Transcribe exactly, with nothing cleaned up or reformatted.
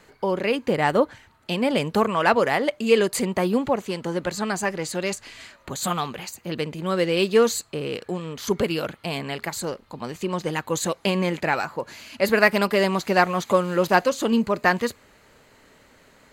o reiterado en el entorno laboral y el ochenta y uno por ciento de personas agresores pues son hombres. El veintinueve de ellos eh, un superior en el caso, como decimos, del acoso en el trabajo. Es verdad que no queremos quedarnos con los datos, son importantes